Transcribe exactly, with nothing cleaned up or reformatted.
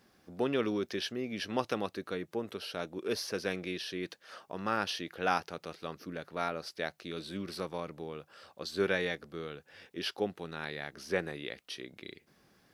bonyolult és mégis matematikai pontosságú összezengését a másik láthatatlan fülek választják ki a zűrzavarból, a zörelyekből, és komponálják zenei egységgé.